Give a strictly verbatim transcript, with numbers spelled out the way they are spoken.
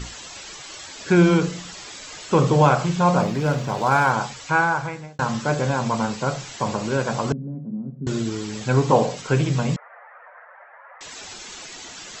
คือส่วนตัวพี่ชอบหลายเรื่องแต่ว่าถ้าให้แนะนำก็จะแนะนำประมาณสักสองสามเรื่องกันเอาเรื่องแรกก่อนนะคือนารูโตะเคยได้ยินไหม